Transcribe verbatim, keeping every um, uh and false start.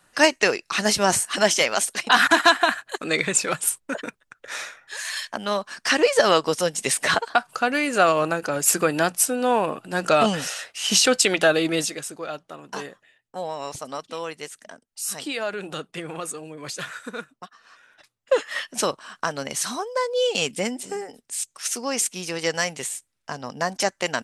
帰って話します。話しちゃいます。とか言って。あはははお願いします。あの、軽井沢はご存知ですか？あ、軽井沢はなんかすごい夏の、なんか、うん。避暑地みたいなイメージがすごいあったのあ、で、もうその通りですか。はい。スキーあるんだって今まず思いました。そう。あのね、そんなに全然す、すごいスキー場じゃないんです。あの、なんちゃってな